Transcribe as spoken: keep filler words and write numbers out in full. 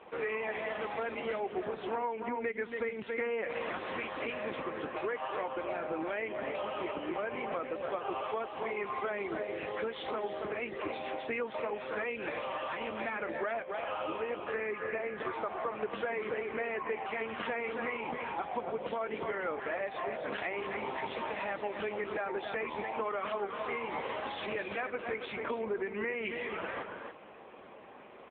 They had the money over. What's wrong? You niggas seem scared. I speak English with the bricks off another language. With the money, motherfuckers, fuck being famous. Kush so dangerous, still so famous. I am not a rapper. I live very dangerous. I'm from the Bay. They mad they can't tame me. I fuck with party girls, Ashley, Amy. She can have a million dollar shades and snort a whole team. She'll never think she cooler than me.